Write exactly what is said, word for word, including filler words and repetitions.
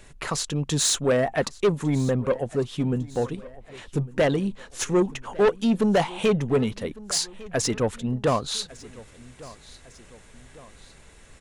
accustomed to swear at every member of the human body, the belly, throat, or even the head when it aches, as it often does.